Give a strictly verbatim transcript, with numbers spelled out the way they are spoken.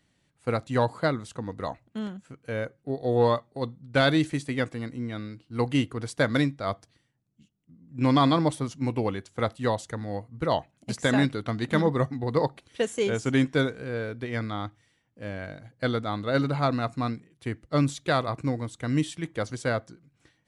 För att jag själv ska må bra. Mm. För, eh, och, och, och där i finns det egentligen ingen logik. Och det stämmer inte att någon annan måste må dåligt för att jag ska må bra. Det Exakt. stämmer inte, utan vi kan må bra både och. Precis. Eh, så det är inte eh, det ena eh, eller det andra. Eller det här med att man typ önskar att någon ska misslyckas. Vi säger att